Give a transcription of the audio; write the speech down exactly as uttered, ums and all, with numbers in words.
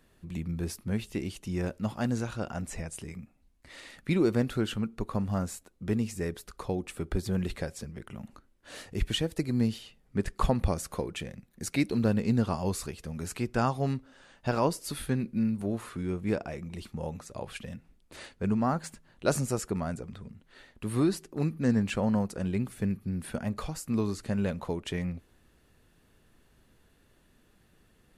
geblieben bist, möchte ich dir noch eine Sache ans Herz legen. Wie du eventuell schon mitbekommen hast, bin ich selbst Coach für Persönlichkeitsentwicklung. Ich beschäftige mich mit Kompass-Coaching. Es geht um deine innere Ausrichtung. Es geht darum, herauszufinden, wofür wir eigentlich morgens aufstehen. Wenn du magst, lass uns das gemeinsam tun. Du wirst unten in den Shownotes einen Link finden für ein kostenloses Kennenlern-Coaching.